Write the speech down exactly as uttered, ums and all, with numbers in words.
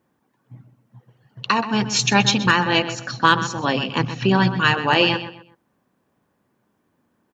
I went stretching my legs clumsily and feeling my way in